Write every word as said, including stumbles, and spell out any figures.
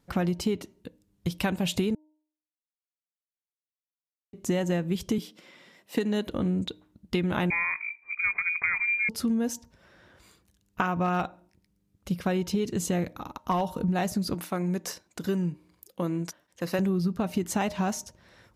Qualität, ich kann verstehen, sehr, sehr wichtig findet und dem einen zumisst. Aber die Qualität ist ja auch im Leistungsumfang mit drin. Und selbst wenn du super viel Zeit hast